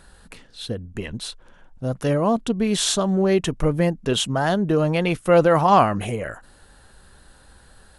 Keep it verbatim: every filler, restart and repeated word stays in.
said Bince, "that there ought to be some way to prevent this man doing any further harm here."